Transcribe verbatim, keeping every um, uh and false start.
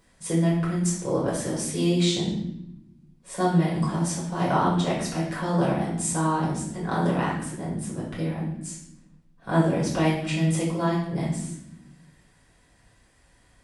It's in the principle of association. Some men classify objects by color and size and other accidents of appearance, others by intrinsic likeness.